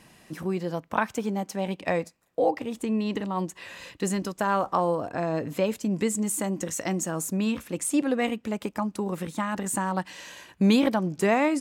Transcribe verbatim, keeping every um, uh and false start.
groeide dat prachtige netwerk uit, ook richting Nederland. Dus in totaal al uh, vijftien business centers en zelfs meer, flexibele werkplekken, kantoren, vergaderzalen. Meer dan duizend